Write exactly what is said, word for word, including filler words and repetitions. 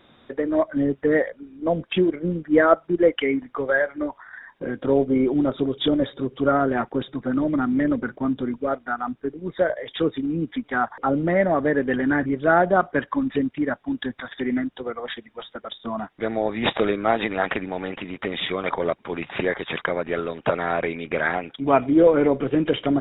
ed è, no, ed è non più rinviabile che il governo eh, trovi una soluzione strutturale a questo fenomeno, almeno per quanto riguarda Lampedusa, e ciò significa almeno avere delle navi raga per consentire appunto il trasferimento veloce di queste persone. Abbiamo visto le immagini anche di momenti di tensione con la polizia che cercava di allontanare i migranti. Guardi, io ero presente stamattina